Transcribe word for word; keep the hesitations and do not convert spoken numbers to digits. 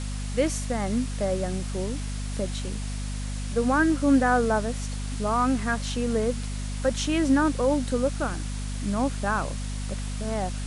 "This then, fair young fool," said she, "the one whom thou lovest, long hath she lived, but she is not old to look on, nor foul, but fair,